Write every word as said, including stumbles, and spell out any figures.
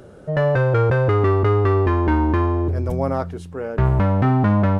and the one octave spread.